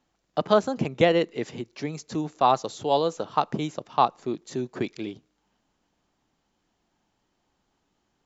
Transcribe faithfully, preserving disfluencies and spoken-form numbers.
A person can get it if he drinks too fast or swallows a hard piece of hard food too quickly.